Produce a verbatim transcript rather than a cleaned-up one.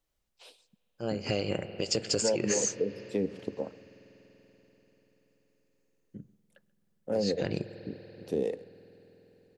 はいはいはい。めちゃくちゃ好きでライブはす。エスケープとか。ああいうのが好確かに。きで、